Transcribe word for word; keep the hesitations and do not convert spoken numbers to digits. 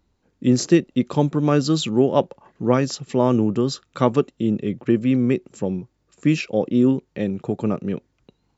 Instead it comprises rolled up rice flour noodles covered in a gravy made from fish or eel and coconut milk